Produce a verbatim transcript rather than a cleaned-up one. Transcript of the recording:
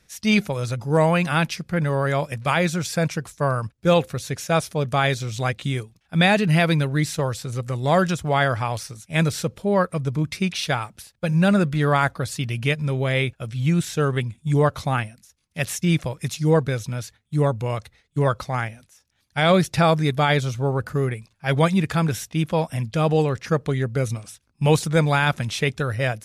Stifel is a growing entrepreneurial, advisor-centric firm built for successful advisors like you. Imagine having the resources of the largest wirehouses and the support of the boutique shops, but none of the bureaucracy to get in the way of you serving your clients. At Stifel, it's your business, your book, your clients. I always tell the advisors we're recruiting, I want you to come to Stifel and double or triple your business. Most of them laugh and shake their heads.